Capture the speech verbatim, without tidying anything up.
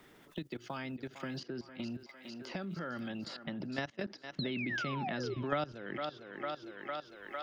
To define differences in, in temperament and method, they became as brothers.